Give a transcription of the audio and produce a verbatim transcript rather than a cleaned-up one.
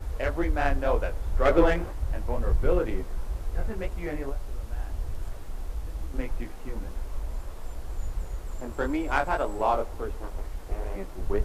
every man know that struggling and vulnerability doesn't make you any less of a man. It makes you human. And for me, I've had a lot of personal experience with